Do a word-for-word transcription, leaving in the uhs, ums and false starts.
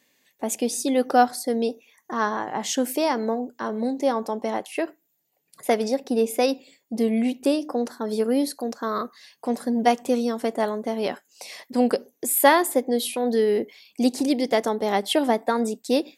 Parce que si le corps se met à, à chauffer, à, man- à monter en température, ça veut dire qu'il essaye de lutter contre un virus, contre, un, contre une bactérie en fait à l'intérieur. Donc ça, cette notion de l'équilibre de ta température va t'indiquer